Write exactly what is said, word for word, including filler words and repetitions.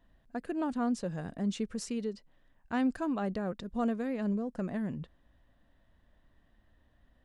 I could not answer her, and she proceeded, I am come, I doubt, upon a very unwelcome errand.